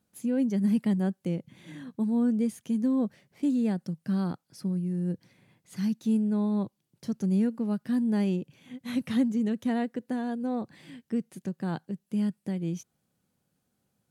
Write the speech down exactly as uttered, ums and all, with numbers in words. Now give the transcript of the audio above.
強いんじゃないかなって思うんですけど、フィギュアとかそういう最近のちょっとねよくわかんない感じのキャラクターのグッズとか売ってあったりし